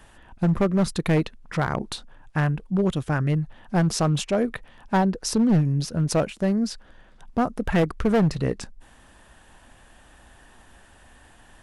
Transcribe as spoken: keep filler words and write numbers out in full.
and prognosticate drought, and water famine, and sunstroke, and simoons and such things, but the peg prevented it.